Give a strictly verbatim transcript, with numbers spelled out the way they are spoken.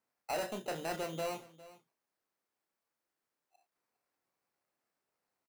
عارف انت الندم ده